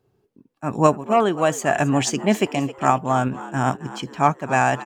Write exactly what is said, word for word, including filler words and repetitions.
uh, well, probably was a, a more significant problem, uh, which you talk about,